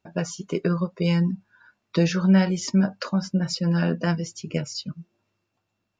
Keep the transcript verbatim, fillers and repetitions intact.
capacité européenne de journalisme transnational d'investigation.